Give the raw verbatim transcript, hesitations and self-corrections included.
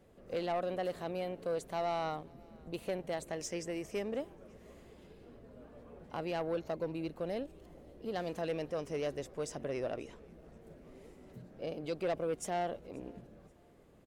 La orden de alejamiento estaba vigente hasta el seis de diciembre, había vuelto a convivir con él y lamentablemente once días después ha perdido la vida. Eh, yo quiero aprovechar... Eh,